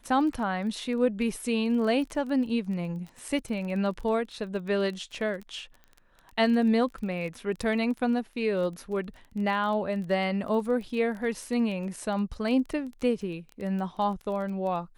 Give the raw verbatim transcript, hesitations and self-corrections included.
Sometimes she would be seen late of an evening, sitting in the porch of the village church, and the milkmaids returning from the fields would now and then overhear her singing some plaintive ditty in the hawthorn walk.